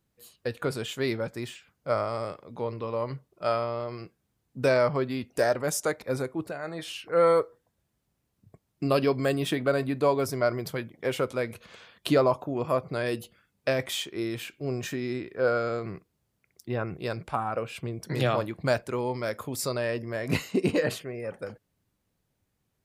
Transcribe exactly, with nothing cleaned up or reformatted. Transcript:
egy közös vévet is, uh, gondolom. Um, de hogy így terveztek ezek után is uh, nagyobb mennyiségben együtt dolgozni, már mint hogy esetleg kialakulhatna egy X és Uncsi uh, ilyen, ilyen páros, mint, mint ja. mondjuk Metro, meg huszonegy, meg ilyesmi, érted?